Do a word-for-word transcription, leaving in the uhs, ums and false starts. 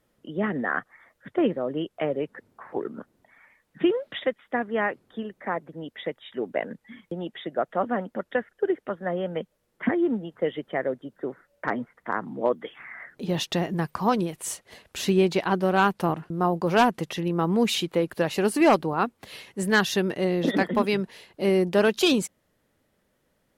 Jana, w tej roli Eryk Kulm. Film przedstawia kilka dni przed ślubem, dni przygotowań, podczas których poznajemy tajemnice życia rodziców państwa młodych. Jeszcze na koniec przyjedzie adorator Małgorzaty, czyli mamusi tej, która się rozwiodła, z naszym, że tak powiem, Dorocińskim.